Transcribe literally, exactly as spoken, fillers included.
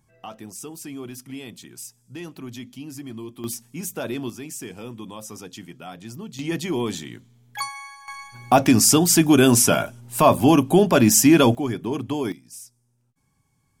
Atenção, senhores clientes. Dentro de quinze minutos, estaremos encerrando nossas atividades no dia de hoje. Atenção, segurança. Favor comparecer ao corredor dois.